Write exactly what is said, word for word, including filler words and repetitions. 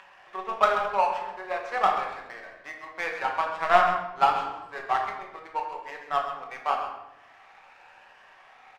প্রথমবারের মতো অংশ নিতে যাচ্ছে বাংলাদেশের মেয়েরা। যে গ্রুপে জাপান ছাড়া লাল সবুজদের বাকি তিন প্রতিপক্ষ ভিয়েতনাম ও নেপাল।